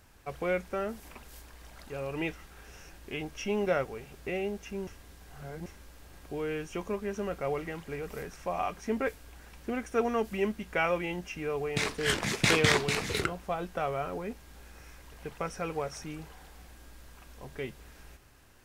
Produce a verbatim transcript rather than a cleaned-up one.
la puerta y a dormir. En chinga, güey. En chinga. Pues yo creo que ya se me acabó el gameplay otra vez. Fuck. Siempre, siempre que está uno bien picado, bien chido, güey. En este pedo, güey. No falta, va, güey. Que te pase algo así. Ok.